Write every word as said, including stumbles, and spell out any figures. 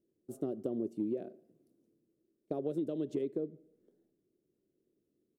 God's not done with you yet. God wasn't done with Jacob.